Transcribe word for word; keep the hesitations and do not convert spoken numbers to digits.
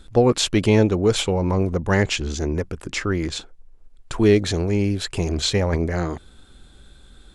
Bullets began to whistle among the branches and nip at the trees. Twigs and leaves came sailing down.